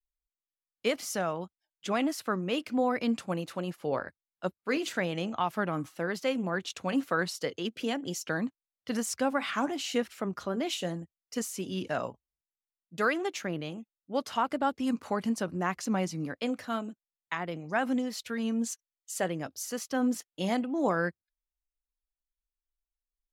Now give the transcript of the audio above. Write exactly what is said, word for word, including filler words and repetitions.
If so, join us for Make More in twenty twenty-four, a free training offered on Thursday, March twenty-first at eight p.m. Eastern to discover how to shift from clinician to C E O. During the training, we'll talk about the importance of maximizing your income, adding revenue streams, setting up systems, and more